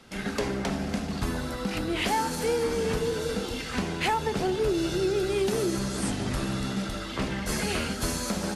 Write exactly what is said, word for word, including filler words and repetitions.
Can you help me? Help me, please.